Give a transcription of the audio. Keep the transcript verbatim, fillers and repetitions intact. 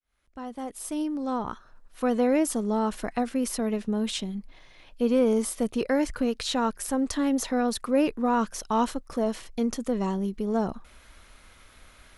By that same law, for there is a law for every sort of motion, it is that the earthquake shock sometimes hurls great rocks off a cliff into the valley below.